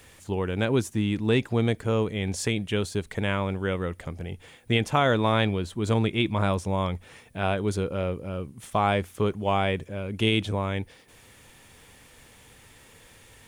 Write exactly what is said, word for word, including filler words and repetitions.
Florida, and that was the Lake Wimico and Saint Joseph Canal and Railroad Company. The entire line was was only eight miles long. Uh, it was a, a, a five-foot wide uh, gauge line.